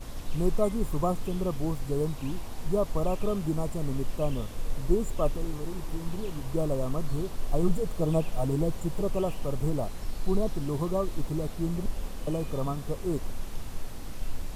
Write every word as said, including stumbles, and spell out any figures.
नेताजी सुभाषचंद्र बोस जयंती या पराक्रम दिनाच्या निमित्तानं देश पातळीवरील केंद्रीय विद्यालयामध्ये आयोजित करण्यात आलेल्या चित्रकला स्पर्धेला पुण्यात लोहगाव इथल्या केंद्रीय विद्यालय क्रमांक एक